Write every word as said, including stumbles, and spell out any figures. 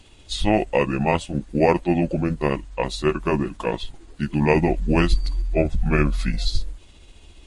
Realizó además un cuarto documental acerca del caso, titulado West of Memphis.